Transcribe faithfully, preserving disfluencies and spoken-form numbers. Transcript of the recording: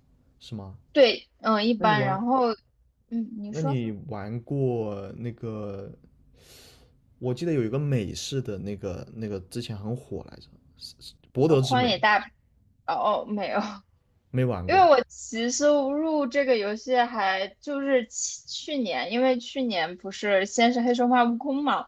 是吗？对，嗯，一般。那你玩，然后，嗯，你说。那你玩过那个？我记得有一个美式的那个那个之前很火来着，是是博呃德之门，荒野大，哦哦，没有。没玩过。因为我其实入这个游戏还就是去去年，因为去年不是先是黑神话悟空嘛，